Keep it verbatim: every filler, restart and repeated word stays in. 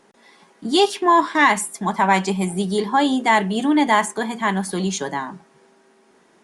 یک ماه هست متوجه زیگیل‌هایی در بیرون دستگاه تناسلی شده‌ام.